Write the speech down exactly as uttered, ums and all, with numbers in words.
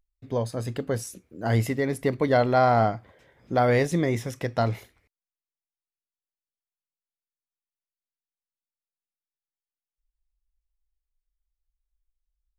Plus, así que pues ahí si tienes tiempo ya la, la ves y me dices qué tal.